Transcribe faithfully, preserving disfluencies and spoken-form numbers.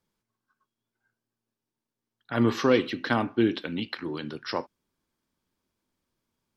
I'm afraid you can't build an igloo in the tropics.